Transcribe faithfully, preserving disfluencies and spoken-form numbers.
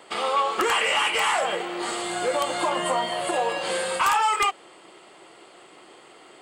Ready again! You don't come from food.